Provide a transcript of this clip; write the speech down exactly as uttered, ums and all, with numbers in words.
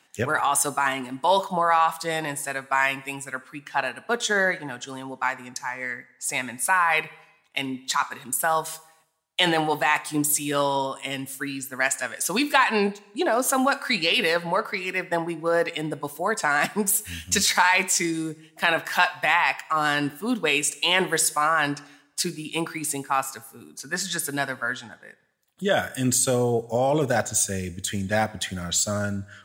Yep. We're also buying in bulk more often instead of buying things that are pre-cut at a butcher. You know, Julian will buy the entire salmon side and chop it himself. And then we'll vacuum seal and freeze the rest of it. So we've gotten, you know, somewhat creative, more creative than we would in the before times mm-hmm. to try to kind of cut back on food waste and respond to the increasing cost of food. So this is just another version of it. Yeah. And so all of that to say, between that, between our son,